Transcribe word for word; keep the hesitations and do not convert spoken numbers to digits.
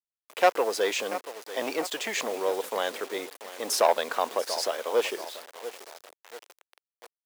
capitalization, and the institutional role of philanthropy in solving complex societal issues.